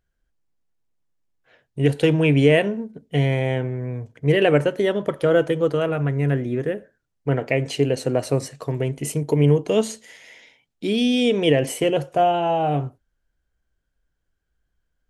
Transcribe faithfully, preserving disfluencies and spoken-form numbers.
Yo estoy muy bien. Em, mire, la verdad te llamo porque ahora tengo toda la mañana libre. Bueno, acá en Chile son las once con veinticinco minutos. Y mira, el cielo está,